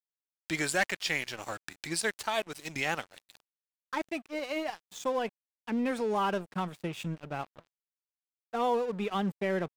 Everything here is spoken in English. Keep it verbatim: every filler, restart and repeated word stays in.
Because that could change in a heartbeat. Because they're tied with Indiana right now. I think, it, it, so like, I mean, there's a lot of conversation about, oh, it would be unfair to